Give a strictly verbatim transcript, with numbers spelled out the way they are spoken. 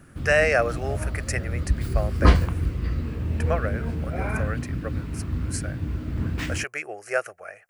Today I was all for continuing to be farm bailiff. Tomorrow, on the authority of Robinson Crusoe, I should be all the other way.